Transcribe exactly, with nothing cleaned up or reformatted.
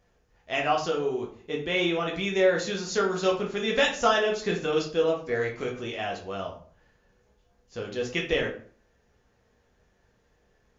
And also, in Bay, you want to be there as soon as the server's open for the event signups, because those fill up very quickly as well. So just get there.